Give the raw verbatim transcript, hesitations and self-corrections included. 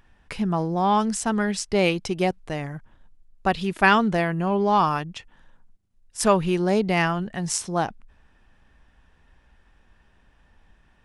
It took him a long summer's day to get there, but he found there no lodge, so he lay down and slept.